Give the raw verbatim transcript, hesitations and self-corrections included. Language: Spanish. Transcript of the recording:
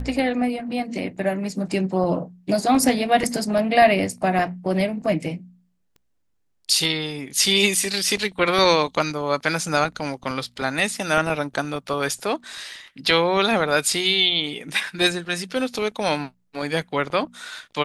proteger el medio ambiente, pero al mismo tiempo nos vamos a llevar estos manglares para poner un puente. Sí, sí, sí, sí recuerdo cuando apenas andaban como con los planes y andaban arrancando todo esto. Yo, la verdad, sí, desde el principio no estuve como muy de acuerdo,